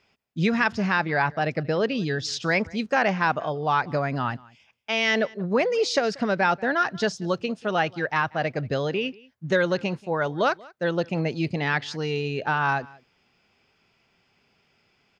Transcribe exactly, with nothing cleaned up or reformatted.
You have to have your athletic ability, your strength. You've got to have a lot going on. And when these shows come about, they're not just looking for like your athletic ability. They're looking for a look. They're looking that you can actually uh,